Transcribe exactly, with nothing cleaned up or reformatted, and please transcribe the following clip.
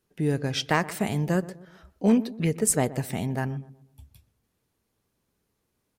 Bürger stark verändert und wird es weiter verändern.